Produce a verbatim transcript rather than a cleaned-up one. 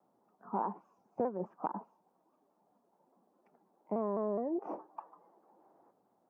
class, service class. And